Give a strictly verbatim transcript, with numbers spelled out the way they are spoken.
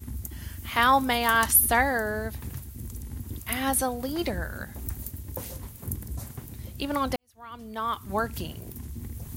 How may I serve as a leader? Even on days where I'm not working.